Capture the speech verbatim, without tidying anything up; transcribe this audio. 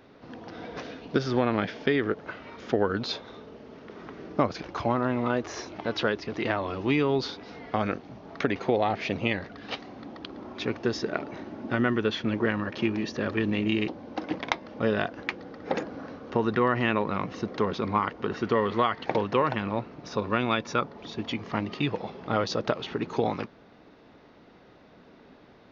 This is one of my favorite Fords. Oh, it's got cornering lights. That's right, it's got the alloy wheels on a pretty cool option here. Check this out. I remember this from the Grand Marquis we used to have. We had an eighty-eight. Look at that. Pull the door handle. No, if the door's unlocked, but if the door was locked, you pull the door handle so the ring lights up so that you can find the keyhole. I always thought that was pretty cool. And the